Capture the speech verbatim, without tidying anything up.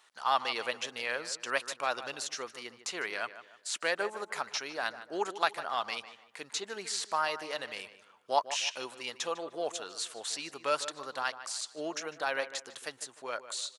An army of engineers, directed by the Minister of the Interior, spread over the country and, ordered like an army, continually spy the enemy, watch over the internal waters, foresee the bursting of the dikes, order and direct the defensive works.